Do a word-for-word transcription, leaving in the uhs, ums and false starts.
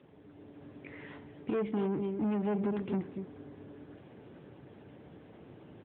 Песня «Незабудки».